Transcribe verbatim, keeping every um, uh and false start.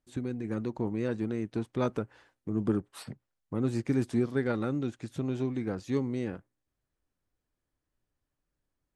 estoy mendigando comida, yo necesito es plata. Bueno, pero, pf, mano, si es que le estoy regalando, es que esto no es obligación mía.